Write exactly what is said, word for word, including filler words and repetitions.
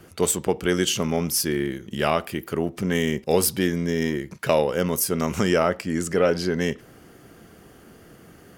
To su poprilično momci jaki, krupni, ozbiljni, kao emocionalno jaki, izgrađeni.